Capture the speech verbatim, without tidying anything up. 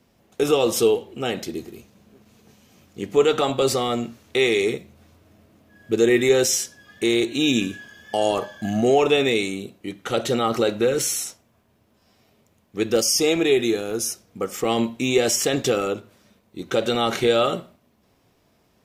is also ninety degree. You put a compass on A with the radius A E or more than A E, you cut an arc like this with the same radius, but from E as center, you cut an arc here